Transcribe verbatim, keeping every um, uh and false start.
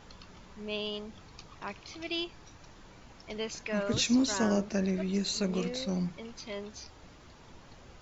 main activity, and this goes а почему салат оливье с огурцом? Intent